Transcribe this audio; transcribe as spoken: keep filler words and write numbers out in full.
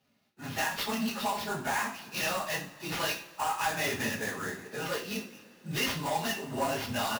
That's when he calls her back, you know, and he's like, I, I may have been a bit rude. It was like, you, this moment was not